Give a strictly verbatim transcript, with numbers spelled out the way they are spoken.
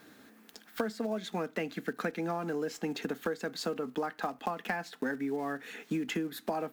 First of all, I just want to thank you for clicking on and listening to the first episode of Blacktop Podcast, wherever you are, YouTube, Spotify,